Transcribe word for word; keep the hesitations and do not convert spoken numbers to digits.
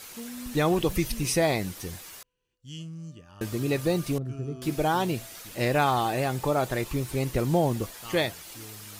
Abbiamo avuto fifty Cent. Nel duemilaventi uno dei suoi vecchi brani era, è ancora tra i più influenti al mondo. Cioè